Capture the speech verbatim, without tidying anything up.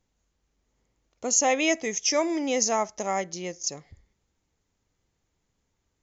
посоветуй в чем мне завтра одеться